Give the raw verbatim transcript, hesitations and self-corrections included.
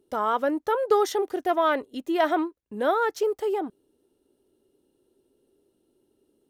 तावन्तं दोषं कृतवान् इति अहं न अचिन्तयम्।